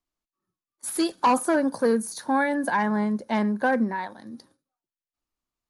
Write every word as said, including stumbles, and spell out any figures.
The seat also includes Torrens Island and Garden Island.